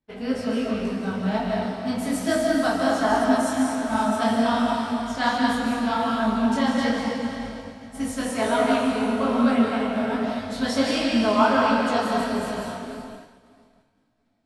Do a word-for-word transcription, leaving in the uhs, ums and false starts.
சொல்லி கொடுத்துருக்காங்க. தென் சிஸ்டர்ஸ்ன்னு பார்த்தா staff nurse chana staff nurse incharge sisters எல்லாமே ரொம்ப ரொம்ப ஹெல்ப் பண்ணியிருக்காங்க. ஸ்பெஷலி இந்த வார்டோட இன்சார்ஜ் சிஸ்டர்ஸ்